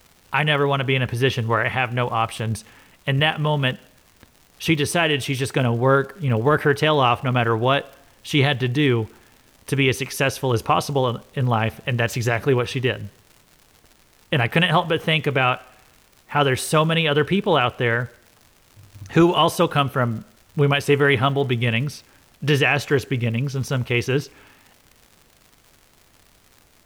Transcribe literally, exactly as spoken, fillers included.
I never want to be in a position where I have no options. In that moment, she decided she's just going to work, you know, work her tail off no matter what she had to do to be as successful as possible in life. And that's exactly what she did. And I couldn't help but think about how there's so many other people out there who also come from, we might say, very humble beginnings, disastrous beginnings in some cases.